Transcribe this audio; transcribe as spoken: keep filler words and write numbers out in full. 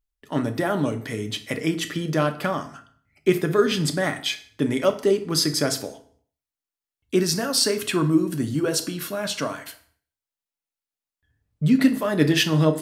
on the download page at H P dot com. If the versions match, then the update was successful. It is now safe to remove the U S B flash drive. You can find additional help